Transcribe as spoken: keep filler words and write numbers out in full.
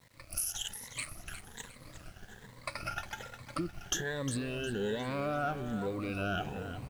Good times in it, I'm rolling out.